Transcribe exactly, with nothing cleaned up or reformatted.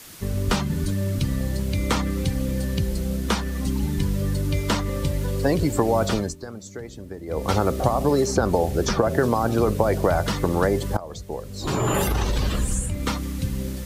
Thank you for watching this demonstration video on how to properly assemble the Trekker modular bike rack from Rage Powersports.